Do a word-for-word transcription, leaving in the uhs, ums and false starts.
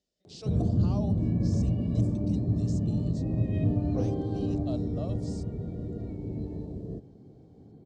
Show you how significant this is. Write me a love